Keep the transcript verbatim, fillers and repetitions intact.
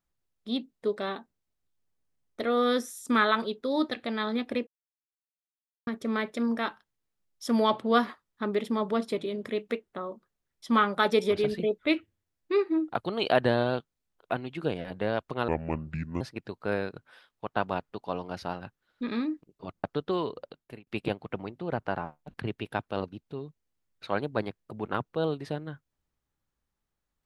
Gitu, Kak. Terus Malang itu terkenalnya keripik macem-macem, Kak. Semua buah, hampir semua buah jadiin keripik tau. Semangka jadi Masa jadiin sih? keripik. Mhm. Aku nih ada anu juga ya, ada pengalaman dinas gitu ke Kota Batu kalau nggak salah. Mhm. Kota Batu tuh keripik yang kutemuin tuh rata-rata keripik apel gitu. Soalnya banyak kebun apel di sana.